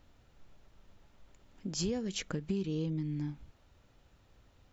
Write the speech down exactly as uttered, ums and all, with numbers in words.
девочка беременна